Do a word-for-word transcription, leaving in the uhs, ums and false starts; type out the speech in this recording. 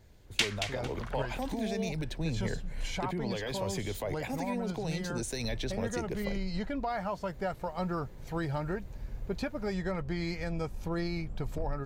Floyd knockout Logan Paul. I don't think there's any in between here. People are like, I just want to see a good fight. I don't think anyone's going into this thing. I just want to see a good fight. You can buy a house like that for under three hundred, but typically you're going to be in the three to four hundred.